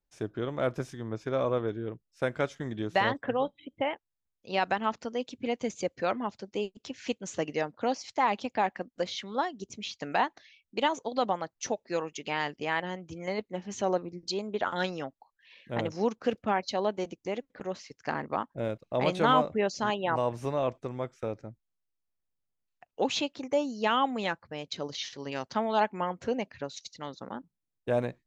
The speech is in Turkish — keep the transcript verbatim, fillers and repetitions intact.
yapıyorum. Ertesi gün mesela ara veriyorum. Sen kaç gün gidiyorsun Ben haftada? CrossFit'e ya ben haftada iki pilates yapıyorum. Haftada iki fitness'a gidiyorum. CrossFit'e erkek arkadaşımla gitmiştim ben. Biraz o da bana çok yorucu geldi. Yani hani dinlenip nefes alabileceğin bir an yok. Hani Evet. vur kır parçala dedikleri CrossFit galiba. Evet. Amaç Hani ne ama yapıyorsan yap. nabzını arttırmak zaten. O şekilde yağ mı yakmaya çalışılıyor? Tam olarak mantığı ne CrossFit'in o zaman? Yani